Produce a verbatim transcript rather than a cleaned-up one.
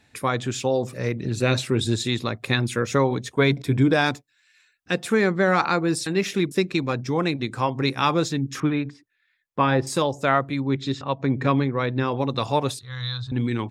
try to solve a disastrous disease like cancer. So it's great to do that. At Triumvera, I was initially thinking about joining the company. I was intrigued by cell therapy, which is up and coming right now, one of the hottest areas in immunotherapy.